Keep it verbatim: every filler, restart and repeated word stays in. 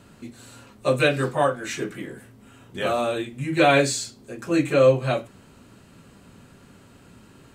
a vendor partnership here. Yeah. Uh, you guys at Cleco have